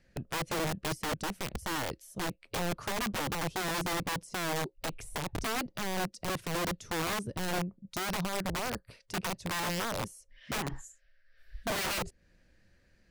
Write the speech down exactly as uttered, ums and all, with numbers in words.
both of them would be so different. So it's like incredible that he was able to accept it and, and find the tools and do the hard work to get to where he is. Yes.